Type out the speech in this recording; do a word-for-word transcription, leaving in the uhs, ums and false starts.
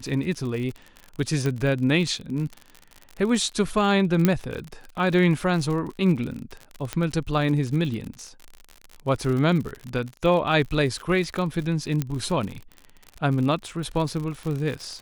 in Italy, which is a dead nation, he wished to find a method, either in France or England, of multiplying his millions. What to remember, that though I place great confidence in Busoni, I am not responsible for this.